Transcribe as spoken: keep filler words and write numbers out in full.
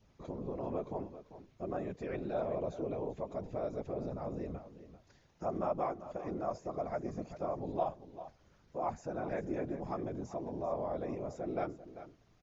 خذوا ذنوبكم ومن يطع الله ورسوله فقد فاز فوزا عظيما. أما بعد، فإن أصدق الحديث كتاب الله، وأحسن الهدي هدي محمد صلى الله عليه وسلم،